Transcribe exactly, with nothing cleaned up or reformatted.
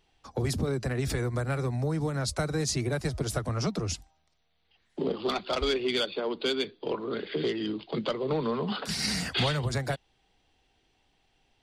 Obispo de Tenerife, don Bernardo, muy buenas tardes y gracias por estar con nosotros. Pues buenas tardes y gracias a ustedes por eh, contar con uno, ¿no? Bueno, pues encantado.